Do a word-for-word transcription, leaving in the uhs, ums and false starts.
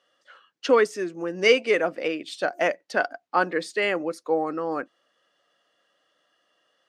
choices when they get of age to, eh, to understand what's going on.